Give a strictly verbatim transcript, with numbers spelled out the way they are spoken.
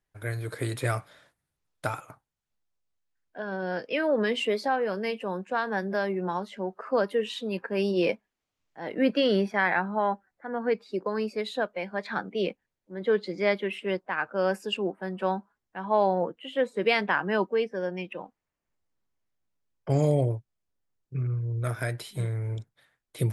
两个人就可以这样打了。呃，因为我们学校有那种专门的羽毛球课，就是你可以呃预定一下，然后他们会提供一些设备和场地，我们就直接就去打个四十五分钟，然后就是随便打，没有规则的那种。哦，嗯，那还挺。